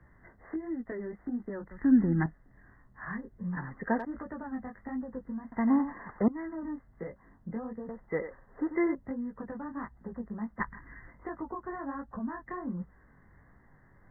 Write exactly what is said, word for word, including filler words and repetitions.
真理という神経を包んでいます。はい、今難しい言葉がたくさん出てきましたね。エナメル質、同情質、皮膚という言葉が出てきました。さあ、ここからは細かい